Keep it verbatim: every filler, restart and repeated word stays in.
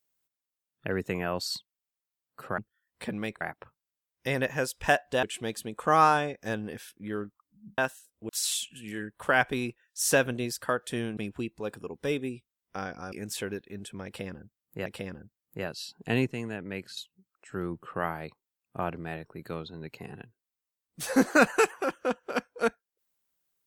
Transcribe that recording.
Everything else, crap. Can make crap. And it has pet death, which makes me cry, and if your death, which your crappy seventies cartoon, me weep like a little baby, I, I insert it into my canon. Yeah, canon. Yes, anything that makes Drew cry automatically goes into canon.